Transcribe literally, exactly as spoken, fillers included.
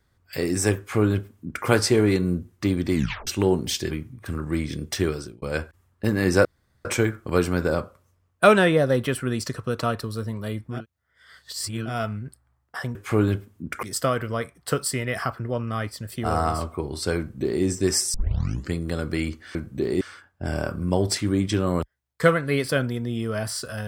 is a Criterion D V D just launched in kind of region two, as it were. And is that true? Have I just made that up? Oh no, yeah, they just released a couple of titles. I think they, um, I think it started with like Tootsie and It Happened One Night and a few others. Ah, cool. So is this thing going to be uh, multi-regional? Currently, it's only in the U S. Uh,